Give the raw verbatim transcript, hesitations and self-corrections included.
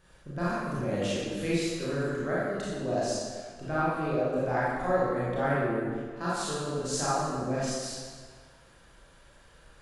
The back of the mansion faced the river directly to the west. The balcony of the back parlor and dining room half circled the south and west